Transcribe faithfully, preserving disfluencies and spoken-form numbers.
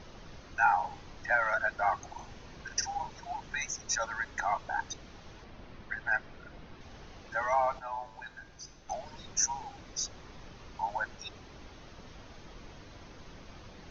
Now, Terra and Aqua, the two of you will face each other in combat. Remember, there are no winners, only truths, or what